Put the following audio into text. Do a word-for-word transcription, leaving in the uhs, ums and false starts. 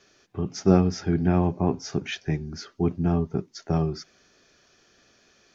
But those who know about such things would know that those